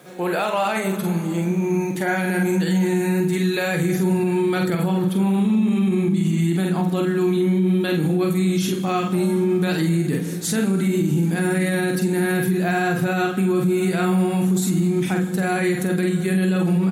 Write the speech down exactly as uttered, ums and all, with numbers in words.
قل أرأيتم إن كان من عند الله ثم كفرتم به من أضل ممن هو في شقاق بعيد سنريهم آياتنا في الآفاق وفي أنفسهم حتى يتبين لهم